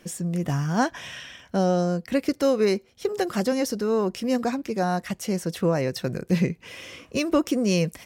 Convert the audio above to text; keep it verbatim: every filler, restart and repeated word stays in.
좋습니다. 어, 그렇게 또 왜 힘든 과정에서도 김희영과 함께가 같이 해서 좋아요, 저는. 임복희님,